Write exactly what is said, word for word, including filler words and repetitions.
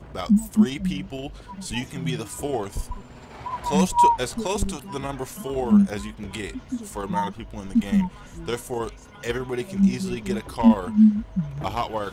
about three people, so you can be the fourth, close to as close to the number four as you can get for amount of people in the game. Therefore, everybody can easily get a car, a hot wire